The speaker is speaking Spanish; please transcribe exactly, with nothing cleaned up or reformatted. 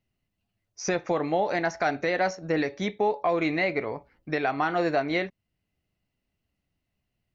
Se formó en las canteras del equipo aurinegro de la mano de Daniel